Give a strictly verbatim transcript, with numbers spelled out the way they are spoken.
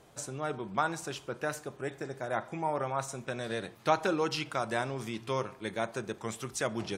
să nu aibă bani să-și plătească proiectele care acum au rămas în P N R R. Toată logica de anul viitor legată de construcția bugetului